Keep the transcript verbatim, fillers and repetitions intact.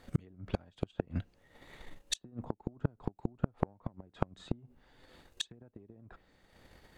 mellem Pleistocæn. Siden Crocota crocota forekommer i Tongzi, sætter dette en